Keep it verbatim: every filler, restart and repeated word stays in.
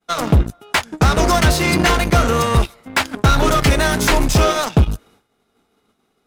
아무거나 신나는 걸로 아무렇게나 춤춰